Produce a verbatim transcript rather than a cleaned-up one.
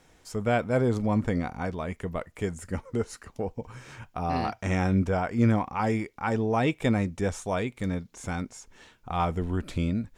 So that that is one thing I like about kids going to school. Uh, mm. And, uh, you know, I I like and I dislike, in a sense, uh, the routine.